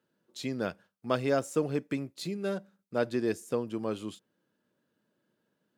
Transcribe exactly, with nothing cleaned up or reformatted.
Tina, uma reação repentina na direção de uma justiça